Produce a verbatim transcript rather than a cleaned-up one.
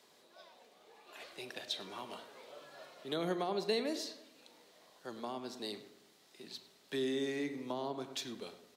I think that's her mama. You know what her mama's name is? Her mama's name is Big Mama Tuba.